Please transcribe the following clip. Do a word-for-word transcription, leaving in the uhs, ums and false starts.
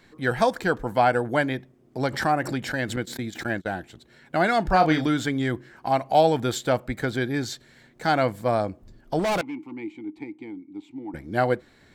your healthcare provider when it electronically transmits these transactions. Now, I know I'm probably losing you on all of this stuff because it is kind of uh, a lot of information to take in this morning. Now, it